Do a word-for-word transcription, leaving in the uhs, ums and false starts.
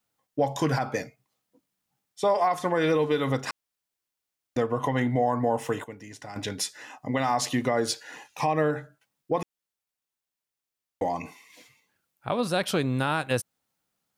what could have been. So after my little bit of a tangent, they're becoming more and more frequent, these tangents. I'm going to ask you guys, Connor, what did you go on? I was actually not as